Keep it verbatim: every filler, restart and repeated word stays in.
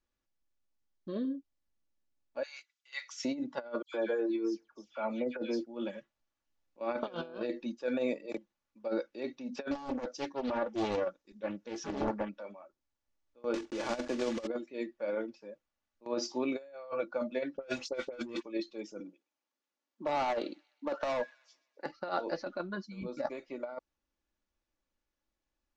हम्म। भाई एक सीन था मेरा जो सामने का जो पुल है, वहाँ हाँ। एक टीचर ने एक ब- एक टीचर ने बच्चे को मार दिया यार, एक डंडे से वो डंडा मार। तो यहाँ के जो बगल के एक पेरेंट्स है, तो वो स्कूल गए और कंप्लेंट रजिस्टर कर दिए पुलिस स्टेशन में। भाई बताओ, ऐसा तो, ऐसा करना तो चाहिए क्या? उसके खिलाफ